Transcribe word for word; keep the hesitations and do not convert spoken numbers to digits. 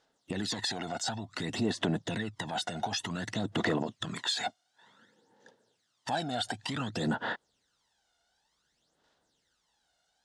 ja lisäksi olivat savukkeet hiestynyttä reittä vasten kostuneet käyttökelvottomiksi. Vaimeasti kiroten